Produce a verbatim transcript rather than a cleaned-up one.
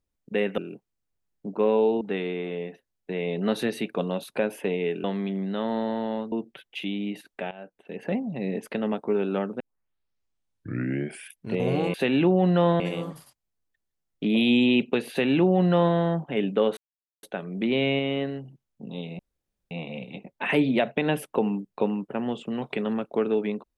de Go, de, de- no sé si conozcas el Dominó, Food, Cheese, Cat, ese, eh, es que no me acuerdo el orden. Este, No, pues el uno, eh, y pues el uno, el dos también. Eh, eh, ay, apenas com- compramos uno que no me acuerdo bien